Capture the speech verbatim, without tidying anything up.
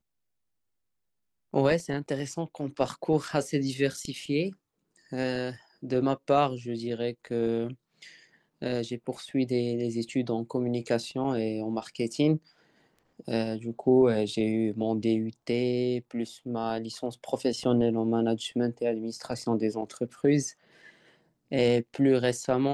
Ouais, c'est intéressant qu'on parcours assez diversifié. Euh, de ma part, je dirais que euh, j'ai poursuivi des, des études en communication et en marketing. Euh, du coup, euh, j'ai eu mon D U T plus ma licence professionnelle en management et administration des entreprises. Et plus récemment,